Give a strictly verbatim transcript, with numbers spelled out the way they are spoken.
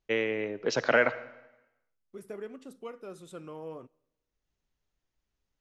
eh, esa carrera. Pues te abrió muchas puertas, o sea, no,